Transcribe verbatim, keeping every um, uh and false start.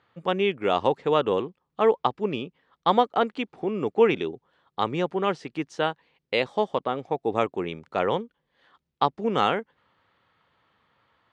কোম্পানীৰ গ্ৰাহক সেৱা দল আৰু আপুনি আমাক আনকি ফোন নকৰিলেও আমি আপোনাৰ চিকিৎসা এশ শতাংশ ক'ভাৰ কৰিম কাৰণ আপোনাৰ